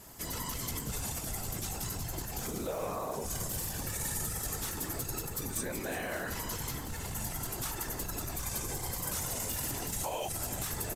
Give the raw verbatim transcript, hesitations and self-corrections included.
Hello? Who's in there?